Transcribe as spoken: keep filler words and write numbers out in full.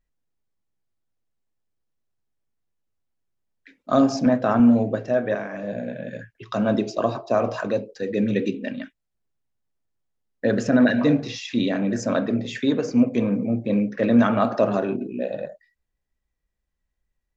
اه، سمعت عنه وبتابع آه، القناة دي بصراحة بتعرض حاجات جميلة جدا يعني. آه، بس انا ما قدمتش فيه، يعني لسه ما قدمتش فيه، بس ممكن ممكن تكلمني عنه اكتر. هل